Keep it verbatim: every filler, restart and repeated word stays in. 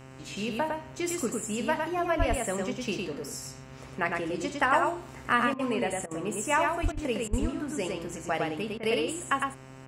discursiva e avaliação de títulos. Naquele edital, a remuneração inicial foi de três mil duzentos e quarenta e três reais